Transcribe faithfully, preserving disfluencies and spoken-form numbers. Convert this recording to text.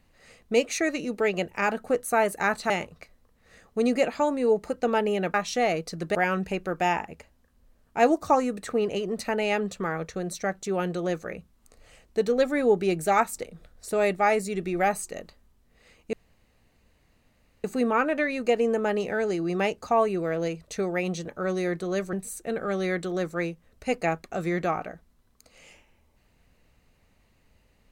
Make sure that you bring an adequate size bank. When you get home, you will put the money in a sachet to the brown paper bag. I will call you between eight and ten a.m. tomorrow to instruct you on delivery. The delivery will be exhausting, so I advise you to be rested. If we monitor you getting the money early, we might call you early to arrange an earlier delivery, an earlier delivery pickup of your daughter.